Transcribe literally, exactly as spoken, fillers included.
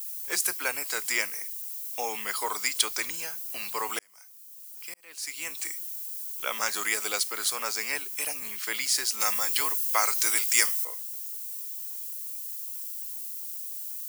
Este planeta tiene, o mejor dicho, tenía un problema, que era el siguiente. La mayoría de las personas en él eran infelices la mayor parte del tiempo.